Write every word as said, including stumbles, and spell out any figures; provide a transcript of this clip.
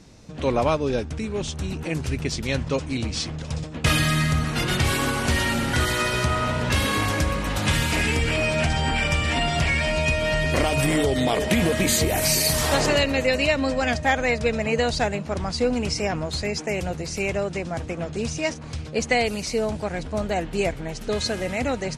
lavado de activos y enriquecimiento ilícito. Radio Martí Noticias. doce del mediodía, muy buenas tardes, bienvenidos a la información. Iniciamos este noticiero de Martí Noticias. Esta emisión corresponde al viernes doce de enero de este